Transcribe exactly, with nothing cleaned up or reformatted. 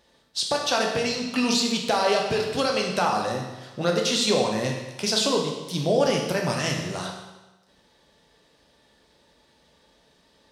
Spacciare per inclusività e apertura mentale una decisione che sa solo di timore e tremarella.